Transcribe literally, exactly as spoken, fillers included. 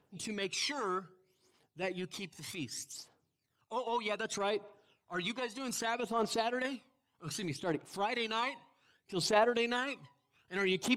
to make sure that you keep the feasts. Oh, oh yeah, that's right. Are you guys doing Sabbath on Saturday? Oh, excuse me, starting Friday night till Saturday night? And are you keeping